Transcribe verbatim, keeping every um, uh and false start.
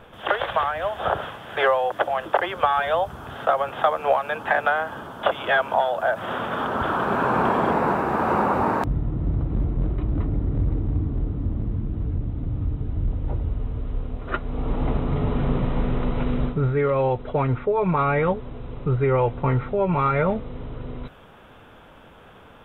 Three mile, zero point three mile, seven seven one antenna, G M all S. Zero point four mile, zero point four mile.